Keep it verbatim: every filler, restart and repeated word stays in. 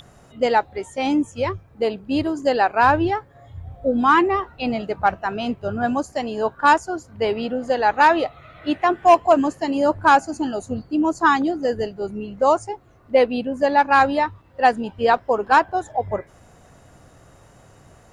de la presencia del virus de la rabia humana en el departamento. No hemos tenido casos de virus de la rabia y tampoco hemos tenido casos en los últimos años, desde el dos mil doce, de virus de la rabia transmitida por gatos o por